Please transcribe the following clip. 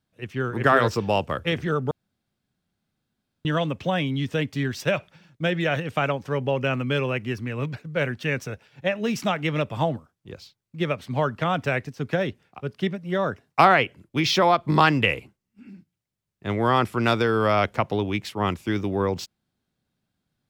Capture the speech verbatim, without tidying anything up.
if you're regardless if you're, of ballpark, if you're you're on the plane, you think to yourself, maybe I, if I don't throw a ball down the middle, that gives me a little bit better chance of at least not giving up a homer. Yes. Give up some hard contact, it's okay, but keep it in the yard. All right, we show up Monday, and we're on for another uh, couple of weeks. We're on through the world.